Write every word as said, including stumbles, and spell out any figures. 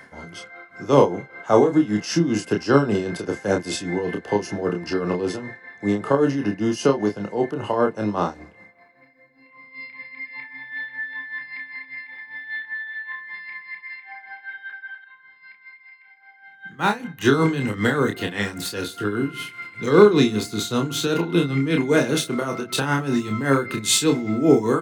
ones. Though, however you choose to journey into the fantasy world of postmortem journalism, we encourage you to do so with an open heart and mind. My German-American ancestors, the earliest of some, settled in the Midwest about the time of the American Civil War,